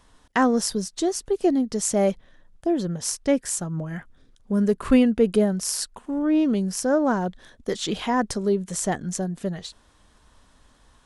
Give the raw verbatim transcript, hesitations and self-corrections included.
Alice was just beginning to say, "There's a mistake somewhere," when the Queen began screaming so loud that she had to leave the sentence unfinished.